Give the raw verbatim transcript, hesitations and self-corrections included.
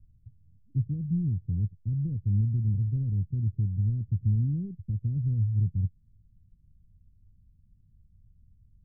усложнится. Вот об этом мы будем разговаривать следующие двадцать минут, показывая репортаж.